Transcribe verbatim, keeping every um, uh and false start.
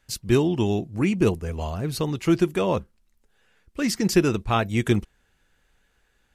build or rebuild their lives on the truth of God. Please consider the part you can